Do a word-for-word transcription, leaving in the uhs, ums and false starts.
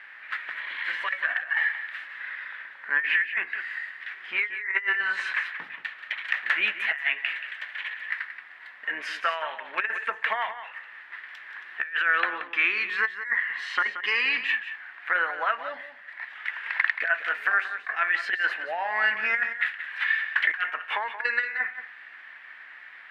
Just like that. There's your engine. Here is the tank installed with the pump. There's our little gauge there, sight gauge for the level. Got the first, obviously this wall in here. We got the pump in there.